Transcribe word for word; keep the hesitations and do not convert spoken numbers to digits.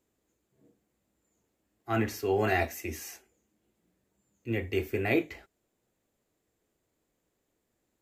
on its own axis in a definite